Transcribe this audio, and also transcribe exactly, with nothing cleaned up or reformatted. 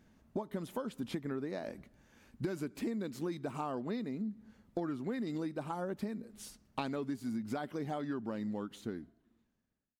What comes first, the chicken or the egg? Does attendance lead to higher winning, or does winning lead to higher attendance? I know this is exactly how your brain works too.